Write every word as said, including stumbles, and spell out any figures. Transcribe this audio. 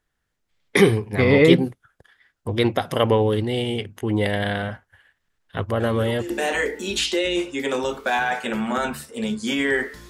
Nah, mungkin Oke. mungkin Pak Prabowo ini punya apa A little namanya bit better each day. You're gonna look back in a month, in a year,